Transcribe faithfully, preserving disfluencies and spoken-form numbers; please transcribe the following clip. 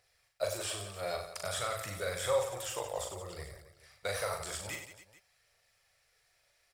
Het is een, uh, een zaak die wij zelf moeten stoppen als Noorderlingen. Wij gaan dus niet